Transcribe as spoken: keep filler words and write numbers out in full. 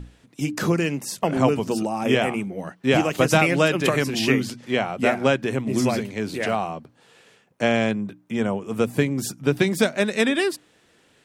he couldn't help live the lie yeah. anymore. Yeah, he, like, but that led to him losing. Yeah, that yeah. led to him He's losing like, his yeah. job. And you know the things, the things that, and, and it is.